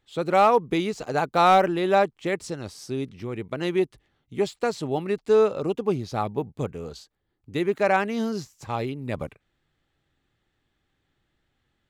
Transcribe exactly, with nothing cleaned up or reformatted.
سۄ درٛاو بیٚیِس اداکار لیلا چیٹسنَس سۭتۍ جورِ بنٲوِتھ یۄس تس وُمرِ تہٕ رُتبہٕ حسابہٕ بٔڑ ٲس، دیوِکا رانی ہٕنٛز ژھایہ نیٚبر۔